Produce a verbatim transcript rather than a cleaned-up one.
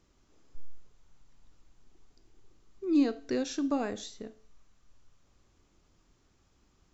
нет ты ошибаешься